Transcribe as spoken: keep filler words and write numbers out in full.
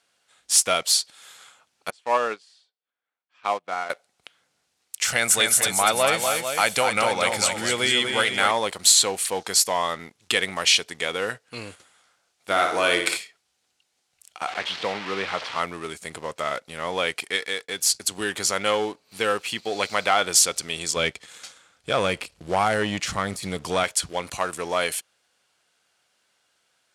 steps. As far as how that translates, translates to my, life, my life, I don't know. I don't like, because like, really, really, right now, like, I'm so focused on getting my shit together mm. that, like, I, I just don't really have time to really think about that. You know, like, it, it, it's it's weird because I know there are people, like, my dad has said to me, he's like, yeah, like, why are you trying to neglect one part of your life?